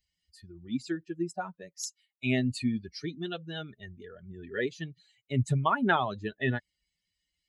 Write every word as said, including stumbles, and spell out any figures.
to the research of these topics and to the treatment of them and their amelioration. And to my knowledge, and I